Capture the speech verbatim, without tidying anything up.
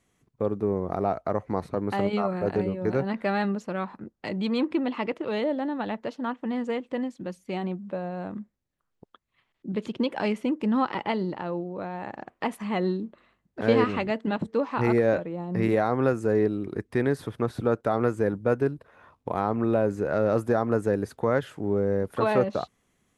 برضو على اروح مع اصحابي مثلا العب ايوه بادل ايوه، وكده. انا كمان بصراحه دي يمكن من الحاجات القليله اللي انا ما لعبتهاش. انا عارفه ان هي زي التنس، بس يعني ب... بتكنيك اي ثينك ان هو اقل او آه، اسهل، فيها ايوه، حاجات مفتوحه هي اكتر يعني. هي عامله زي ال- التنس، وفي نفس الوقت عامله زي البادل، وعامله زي- قصدي عامله زي الاسكواش، وفي نفس الوقت سكواش.